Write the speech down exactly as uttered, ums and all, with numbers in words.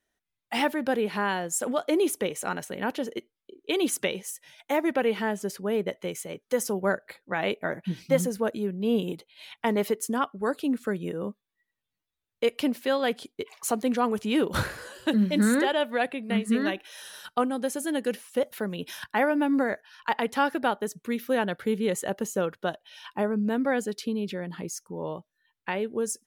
everybody has, well, any space, honestly, not just any space, everybody has this way that they say, this will work, right? Or mm-hmm. this is what you need. And if it's not working for you, it can feel like something's wrong with you mm-hmm. instead of recognizing mm-hmm. like, oh no, this isn't a good fit for me. I remember, I, I talk about this briefly on a previous episode, but I remember as a teenager in high school, I was